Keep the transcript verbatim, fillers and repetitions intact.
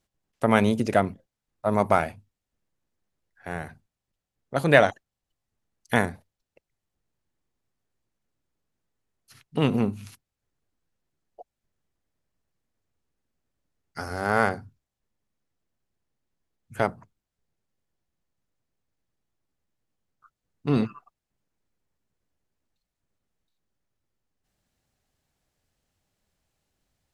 ประมาณนี้กิจกรรมตอนมปลายอ่าแล้วคุณเดล่ะอ่าอืมอืมอ่าครับอืม